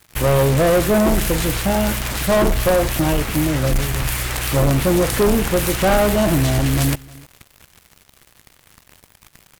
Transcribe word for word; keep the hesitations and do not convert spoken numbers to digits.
Roll, roll, drone for the child, cold, cold night in the weather. Rolling from the school for the child and a man.